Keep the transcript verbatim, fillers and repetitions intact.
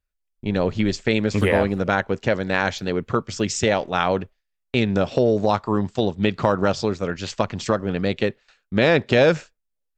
You know, he was famous for yeah. going in the back with Kevin Nash, and they would purposely say out loud in the whole locker room full of mid-card wrestlers that are just fucking struggling to make it, man, Kev,